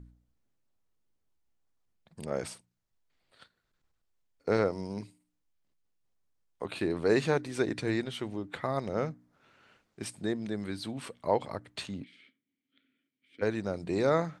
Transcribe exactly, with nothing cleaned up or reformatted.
Nice. Ähm, okay, welcher dieser italienischen Vulkane ist neben dem Vesuv auch aktiv? Ferdinandea,